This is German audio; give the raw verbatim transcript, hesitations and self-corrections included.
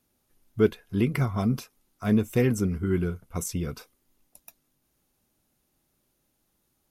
wird linker Hand eine Felsenhöhle passiert.